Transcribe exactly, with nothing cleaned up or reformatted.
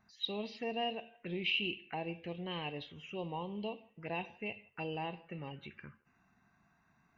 Sorcerer riuscì a ritornare sul suo mondo grazie all'arte magica.